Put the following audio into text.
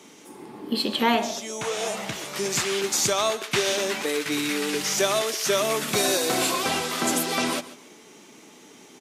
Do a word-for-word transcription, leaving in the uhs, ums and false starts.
You should try it. Cause you look so good, baby, you look so, so good.